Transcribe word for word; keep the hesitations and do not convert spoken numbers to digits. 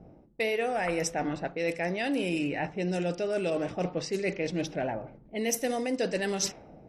Pero ahí estamos, a pie de cañón y haciéndolo todo lo mejor posible, que es nuestra labor. En este momento tenemos